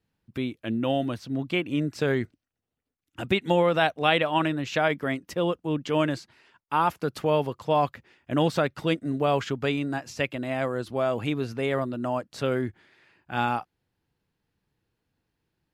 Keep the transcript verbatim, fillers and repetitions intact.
be enormous. And we'll get into a bit more of that later on in the show. Grant Tillett will join us after twelve o'clock. And also Clinton Welsh will be in that second hour as well. He was there on the night too. Uh,